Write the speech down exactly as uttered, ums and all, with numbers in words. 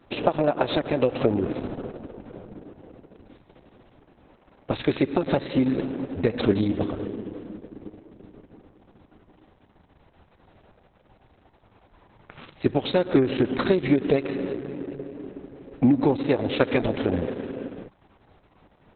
Je parle à chacun d'entre nous. Parce que c'est pas facile d'être libre. C'est pour ça que ce très vieux texte nous concerne chacun d'entre nous.